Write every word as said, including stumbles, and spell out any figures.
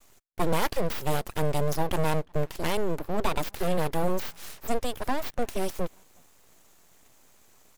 Bemerkenswert an dem sogenannten kleinen Bruder des Kölner Doms sind die größten Kirchen